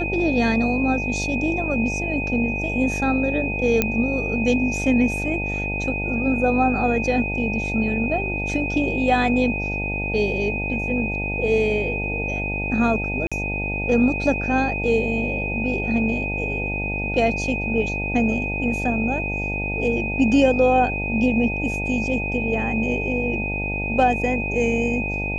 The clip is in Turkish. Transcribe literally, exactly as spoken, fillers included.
Olabilir, yani olmaz bir şey değil ama bizim ülkemizde insanların, eee, bunu benimsemesi çok uzun zaman alacak diye düşünüyorum ben. Çünkü yani, eee, bizim, eee, halkımız, eee, mutlaka, eee, bir, hani, eee, gerçek bir, hani, insanla, eee, bir diyaloğa girmek isteyecektir yani. Eee, bazen, eee